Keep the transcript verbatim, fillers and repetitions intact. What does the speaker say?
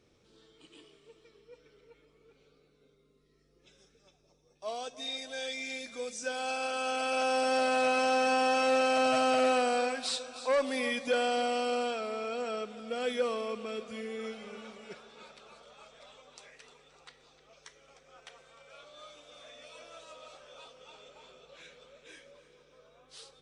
آدینه گذشت امیدم نیامدی،